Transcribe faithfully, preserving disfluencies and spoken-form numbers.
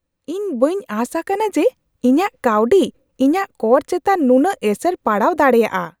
ᱤᱧ ᱵᱟᱹᱧ ᱟᱸᱥ ᱟᱠᱟᱱᱟ ᱡᱮ ᱤᱧᱟᱹᱜ ᱠᱟᱹᱣᱰᱤ ᱤᱧᱟᱹᱜ ᱠᱚᱨ ᱪᱮᱛᱟᱱ ᱱᱩᱱᱟᱹᱜ ᱮᱥᱮᱨ ᱯᱟᱲᱟᱣ ᱫᱟᱲᱮᱭᱟᱜᱼᱟ ᱾